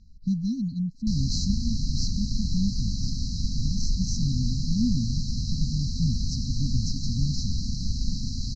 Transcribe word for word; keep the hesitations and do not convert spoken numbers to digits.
He then infused certain prescriptive methods, thus deciding leading to the defense of the given situation.